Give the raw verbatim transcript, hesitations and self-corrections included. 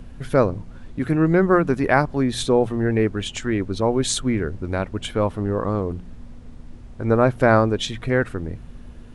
Fellow, you can remember that the apple you stole from your neighbor's tree was always sweeter than that which fell from your own, and then I found that she cared for me.